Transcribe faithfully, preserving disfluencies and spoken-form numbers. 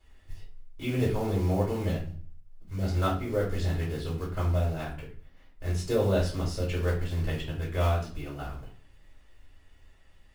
Even if only mortal men must not be represented as overcome by laughter, and still less must such a representation of the gods be allowed.